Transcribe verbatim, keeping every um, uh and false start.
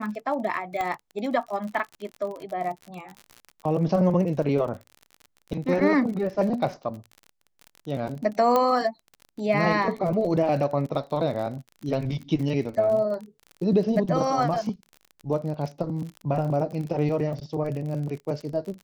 memang kita udah ada, jadi udah kontrak gitu ibaratnya. Kalau misalnya ngomongin interior, interior mm-hmm. biasanya custom, ya kan? Betul, iya. Nah itu kamu udah ada kontraktornya kan, yang bikinnya gitu Betul. kan? Itu biasanya butuh berapa lama sih buat nge-custom barang-barang interior yang sesuai dengan request kita tuh?